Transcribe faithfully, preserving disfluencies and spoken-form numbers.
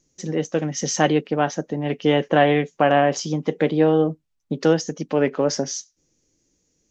el stock necesario que vas a tener que traer para el siguiente periodo y todo este tipo de cosas.